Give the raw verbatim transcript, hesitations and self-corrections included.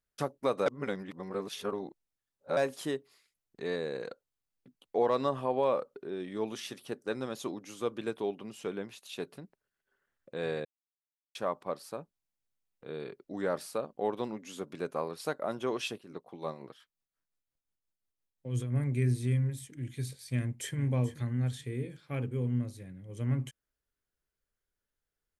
Uçakla da önemli bir alışveriş. Belki e, oranın hava e, yolu şirketlerinde mesela ucuza bilet olduğunu söylemişti Çetin. E, Şey yaparsa, e, uyarsa, oradan ucuza bilet alırsak ancak o şekilde kullanılır. O zaman gezeceğimiz ülke yani tüm Balkanlar şeyi harbi olmaz yani. O zaman